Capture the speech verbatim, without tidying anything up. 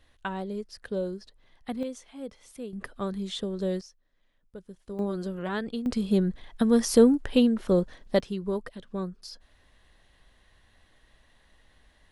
eyelids closed, and his head sank on his shoulders. But the thorns ran into him and were so painful that he woke at once.